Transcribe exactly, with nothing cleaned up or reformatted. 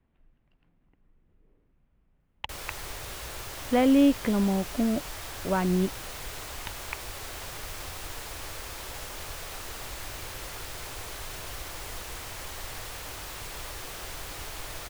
Lalik lamouku wani,